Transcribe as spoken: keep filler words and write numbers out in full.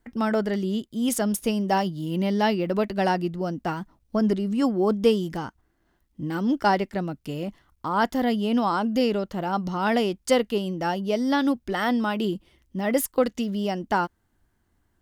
ಮಾಡೋದ್ರಲ್ಲಿ ಈ ಸಂಸ್ಥೆಯಿಂದ ಏನೆಲ್ಲ ಎಡವಟ್‌ಗಳಾಗಿದ್ವು ಅಂತ ಒಂದ್ ರಿವ್ಯೂ ಓದ್ದೆ ಈಗ. ನಮ್ ಕಾರ್ಯಕ್ರಮಕ್ಕೆ ಆ ಥರ ಏನೂ ಆಗ್ದೇ ಇರೋ ಥರ ಭಾಳ ಎಚ್ಚರ್ಕೆಯಿಂದ ಎಲ್ಲನೂ ಪ್ಲಾನ್ ಮಾಡಿ ನಡೆಸ್ಕೊಡ್ತೀವಿ ಅಂತ